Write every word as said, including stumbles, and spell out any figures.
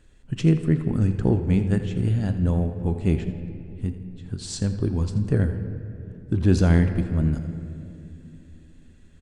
But she had frequently told me that she had no vocation. It just simply wasn't there. The desire to become a nun.